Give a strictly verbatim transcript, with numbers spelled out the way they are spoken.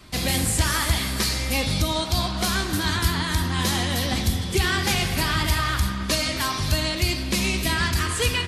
Pensar que todo va mal te alejará de la felicidad. Así que